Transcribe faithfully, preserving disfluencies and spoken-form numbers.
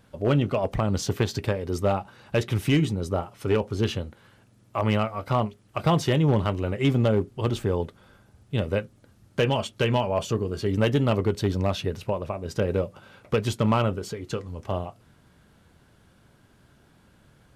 But when you've got a plan as sophisticated as that, as confusing as that for the opposition, I mean, I, I can't, I can't see anyone handling it. Even though Huddersfield, you know, that they, they might, they might well struggle this season. They didn't have a good season last year, despite the fact they stayed up. But just the manner that City took them apart.